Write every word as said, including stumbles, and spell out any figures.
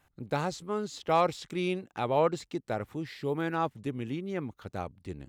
دَہس منٛز star screen awards کہِ طرفہٕ show main of the millennium خطاب دِنہٕ۔